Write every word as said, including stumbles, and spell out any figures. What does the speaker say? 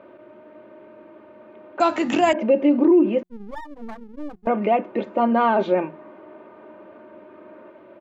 Как играть в эту игру, если я не могу управлять персонажем?